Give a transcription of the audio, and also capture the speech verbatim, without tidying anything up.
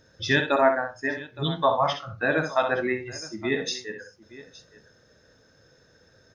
Унче тӑракансем ун памашкӑн тӗрӗс хатӗрленессипе ӗҫлетӗп.